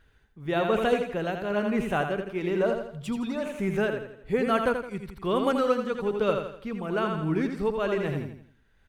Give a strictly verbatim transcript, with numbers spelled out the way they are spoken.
व्यावसायिक कलाकारांनी सादर केलेलं ज्युलियस सीझर हे नाटक इतकं मनोरंजक होतं की मला मुळीच झोप आली नाही.